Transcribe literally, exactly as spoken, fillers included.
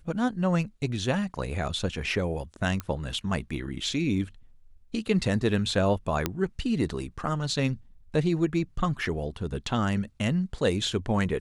but not knowing exactly how such a show of thankfulness might be received, he contented himself by repeatedly promising that he would be punctual to the time and place appointed.